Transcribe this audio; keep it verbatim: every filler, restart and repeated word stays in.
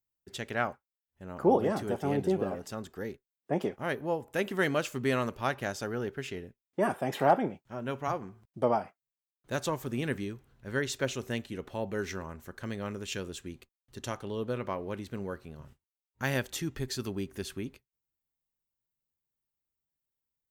check it out. And I'll, cool. I'll yeah, to definitely it do well. that. It sounds great. Thank you. All right. Well, thank you very much for being on the podcast. I really appreciate it. Yeah. Thanks for having me. Uh, no problem. Bye-bye. That's all for the interview. A very special thank you to Paul Bergeron for coming onto the show this week to talk a little bit about what he's been working on. I have two picks of the week this week.